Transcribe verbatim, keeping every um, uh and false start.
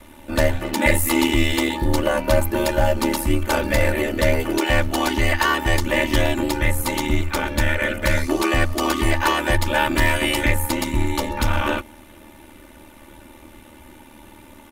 Merci pour la base de la musique à Merelbecq, pour les projets avec les jeunes. Merci à Merelbecq, pour les projets avec la mairie. Merci.